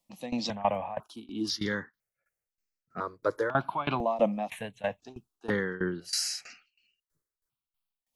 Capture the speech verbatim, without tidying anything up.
things in AutoHotkey easier. Um, but there are quite a lot of methods. I think there's